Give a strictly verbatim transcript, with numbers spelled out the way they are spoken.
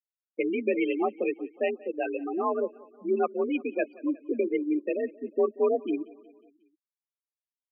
che liberi le nostre esistenze dalle manovre di una politica stupida degli interessi corporativi.